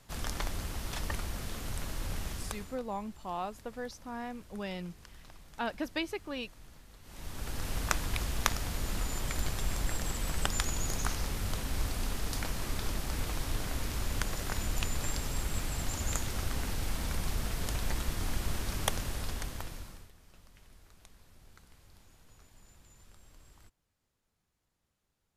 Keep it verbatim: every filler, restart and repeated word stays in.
super long pause the first time when, uh, cause basically.